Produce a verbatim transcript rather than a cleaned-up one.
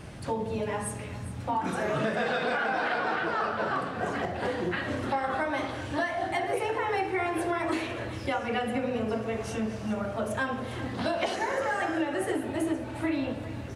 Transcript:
Tolkien-esque thoughts or far from it. But at the same time, my parents weren't like, yeah, my dad's giving me a look like she's nowhere close. Um, but my parents were like, you know, this is this is pretty